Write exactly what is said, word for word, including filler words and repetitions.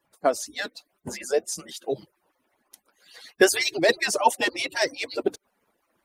passiert, sie setzen nicht um. Deswegen, wenn wir es auf der Metaebene betrachten,